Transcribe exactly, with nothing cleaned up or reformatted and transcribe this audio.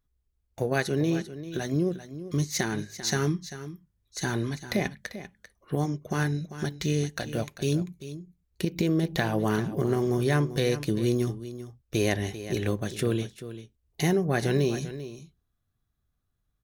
owaco ni lanyut me can cam can matek rom kwan matye ka dok piny ki tim me tar wang onongo yam pe ki winyo pire I lobo acholi. En owaco ni